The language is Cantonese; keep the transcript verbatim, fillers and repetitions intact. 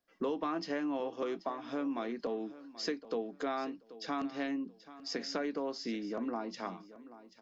老闆請我去八鄉米道識道間餐廳食西多士飲奶茶